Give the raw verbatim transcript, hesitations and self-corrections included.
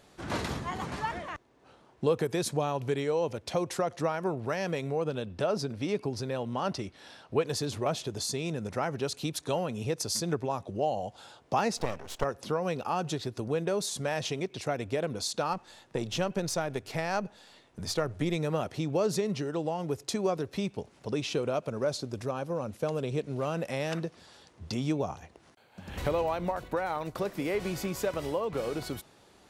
Look at this wild video of a tow truck driver ramming more than a dozen vehicles in El Monte. Witnesses rush to the scene and the driver just keeps going. He hits a cinder block wall. Bystanders start throwing objects at the window, smashing it to try to get him to stop. They jump inside the cab and they start beating him up. He was injured along with two other people. Police showed up and arrested the driver on felony hit and run and D U I. Hello, I'm Mark Brown. Click the A B C seven logo to subscribe.